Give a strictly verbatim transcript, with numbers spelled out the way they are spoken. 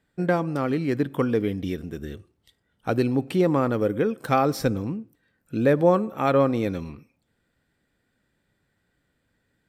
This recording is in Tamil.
இரண்டாம் நாளில் எதிர்கொள்ள வேண்டியிருந்தது. அதில் முக்கியமானவர்கள் கால்சனும் லெவான் ஆரோனியனும்.